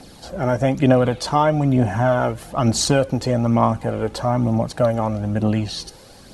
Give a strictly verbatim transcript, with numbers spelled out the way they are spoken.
And I think, you know, at a time when you have uncertainty in the market, at a time when what's going on in the Middle East